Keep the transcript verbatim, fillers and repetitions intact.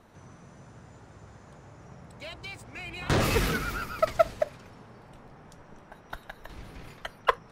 Get this maniac!